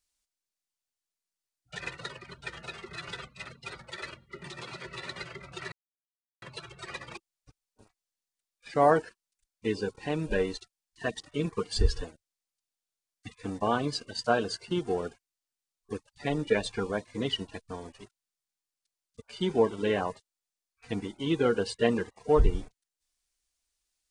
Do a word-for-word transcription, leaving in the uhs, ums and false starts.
Shark is a pen-based text input system. It combines a stylus keyboard with pen gesture recognition technology. The keyboard layout can be either the standard QWERTY